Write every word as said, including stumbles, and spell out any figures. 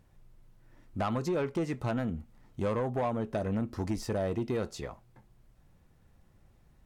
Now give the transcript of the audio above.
나머지 열 개 지파는 여로보암을 따르는 북이스라엘이 되었지요.